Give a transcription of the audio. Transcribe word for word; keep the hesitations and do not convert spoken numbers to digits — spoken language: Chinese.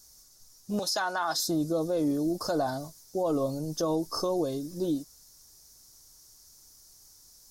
穆夏纳是一个位于乌克兰沃伦州科维利